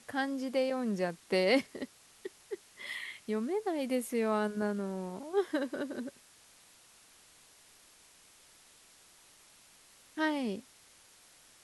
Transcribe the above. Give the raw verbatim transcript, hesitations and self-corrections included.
漢字で読んじゃって読めないですよ、あんなの。はい。